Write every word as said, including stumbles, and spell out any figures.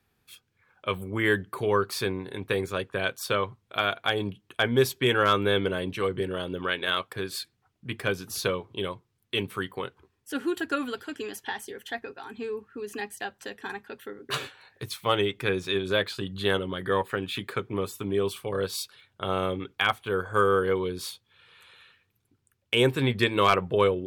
of weird corks and, and things like that. So uh, I I miss being around them, and I enjoy being around them right now because because it's so, you know, infrequent. So who took over the cooking this past year of Chekogon? Who who was next up to kind of cook for the group? It's funny because it was actually Jenna, my girlfriend. She cooked most of the meals for us. Um, after her, it was Anthony didn't know how to boil